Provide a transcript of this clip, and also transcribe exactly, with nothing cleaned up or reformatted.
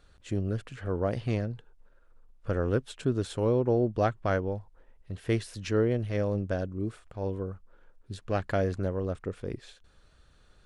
June lifted her right hand, put her lips to the soiled old black Bible, and faced the jury and Hale and Bad Ruth Tolliver, whose black eyes never left her face.